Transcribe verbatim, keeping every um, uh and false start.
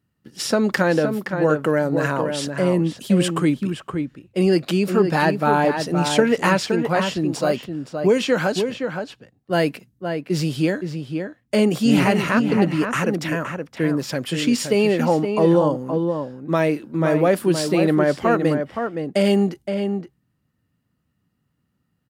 some kind some of kind work, of around, work the house, around the house, and he was and creepy. He was creepy, and he like gave and her like bad, gave vibes, her bad and he started and asking started questions, asking questions like, like, "Where's your husband? Where's your husband? Like, like, is he here? Is he here?" And he yeah, had he happened had to be out of town, out of town during this time, so she's staying at home alone. Alone. My my, my wife was my staying wife in my apartment, in my apartment, and and.